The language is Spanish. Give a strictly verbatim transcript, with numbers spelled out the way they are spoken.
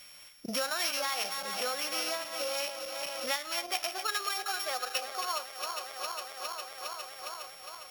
Yo no diría eso, yo diría que realmente, eso fue un buen consejo, porque es como, oh, oh, oh, oh, oh.